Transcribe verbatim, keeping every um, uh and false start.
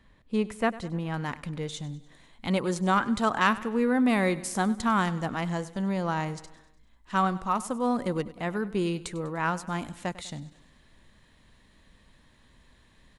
He accepted me on that condition, and it was not until after we were married some time that my husband realized how impossible it would ever be to arouse my affection.